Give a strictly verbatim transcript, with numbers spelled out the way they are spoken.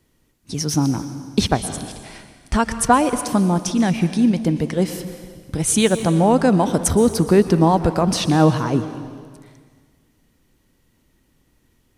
Jesusanna: Ich weiß es nicht. Tag zwei ist von Martina Hügi mit dem Begriff «Pressiert am Morgen, macht's kurz und geht am Abend ganz schnell heim».